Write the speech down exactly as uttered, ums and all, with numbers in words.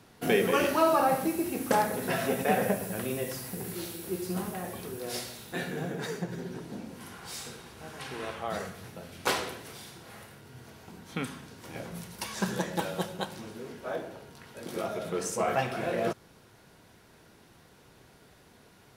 Baby. Well, well, but I think if you practice, you get better. I mean, it's it's not actually that, not actually that hard. But. Hmm. Right? Thank you. Thank you.